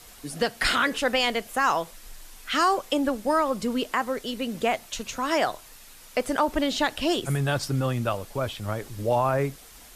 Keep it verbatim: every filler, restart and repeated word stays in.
the contraband itself, how in the world do we ever even get to trial? It's an open and shut case. I mean, that's the million dollar question, right? Why